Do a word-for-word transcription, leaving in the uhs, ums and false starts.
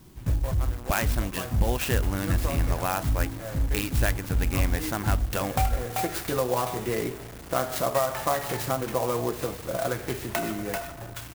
By some just bullshit lunacy in the last like eight seconds of the game, they somehow don't. Uh, six kilowatt a day. That's about five, six hundred dollars worth of uh, electricity. Uh,